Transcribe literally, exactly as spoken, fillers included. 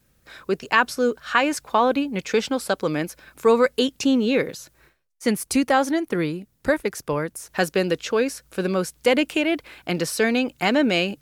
with the absolute highest quality nutritional supplements for over eighteen years. Since two thousand three, Perfect Sports has been the choice for the most dedicated and discerning M M A